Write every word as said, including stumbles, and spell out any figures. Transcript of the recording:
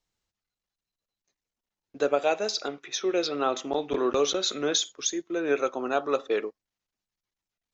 De vegades, amb fissures anals molt doloroses no és possible ni recomanable fer-ho.